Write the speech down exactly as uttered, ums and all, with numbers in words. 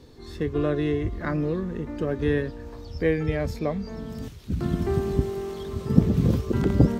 সেগুলারই আঙুর একটু আগে পেরে নিয়ে আসলাম।